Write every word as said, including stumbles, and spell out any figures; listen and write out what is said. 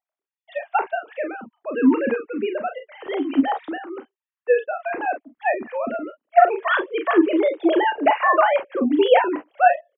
Fantastiska män, och nu håller du upp en bild av att det är längre män. Utanför den här trädgården. Jag vill alltid tanken liknande. Det här var ett problem. För